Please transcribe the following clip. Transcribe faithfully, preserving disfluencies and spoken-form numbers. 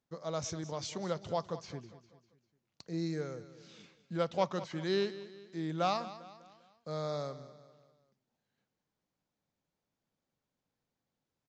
à la célébration, il a trois côtes fêlées. Et euh, il a trois côtes fêlées. Et là, euh,